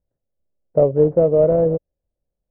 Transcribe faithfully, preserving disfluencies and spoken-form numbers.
Talvez agora